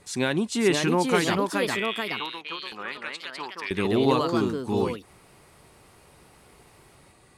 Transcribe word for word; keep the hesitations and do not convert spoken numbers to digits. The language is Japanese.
菅日英首脳会談で大枠合意。